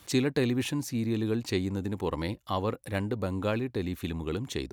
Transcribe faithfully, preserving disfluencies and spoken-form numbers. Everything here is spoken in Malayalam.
ചില ടെലിവിഷൻ സീരിയലുകൾ ചെയ്യുന്നതിന് പുറമേ അവർ രണ്ട് ബംഗാളി ടെലിഫിലിമുകളും ചെയ്തു.